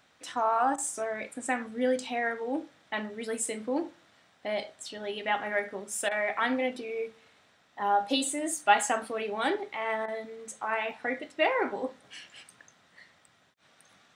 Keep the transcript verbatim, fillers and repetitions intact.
So it's going to sound really terrible and really simple, but it's really about my vocals. So I'm going to do uh, Pieces by Sum forty-one, and I hope it's bearable.